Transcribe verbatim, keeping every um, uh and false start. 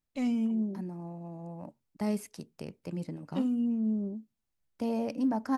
えあえ、のー大好きって言ってみるのえが。え、で、今、海